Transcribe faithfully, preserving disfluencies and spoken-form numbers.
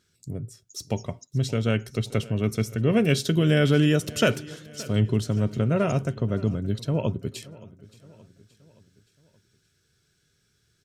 Więc spoko. Myślę, że ktoś też może coś z tego wynieść, szczególnie jeżeli jest przed swoim kursem na trenera, a takowego będzie chciał odbyć.